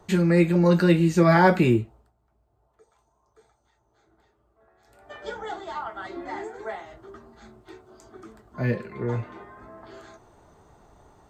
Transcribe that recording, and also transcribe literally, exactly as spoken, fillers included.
to make him look like he's so happy. You really are my best friend. I. Uh,